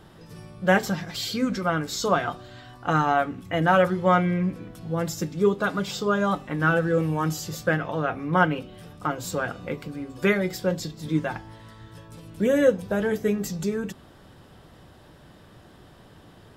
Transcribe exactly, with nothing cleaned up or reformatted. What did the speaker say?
that's a huge amount of soil. Um, and not everyone wants to deal with that much soil, and not everyone wants to spend all that money on soil. It can be very expensive to do that. Really, the better thing to do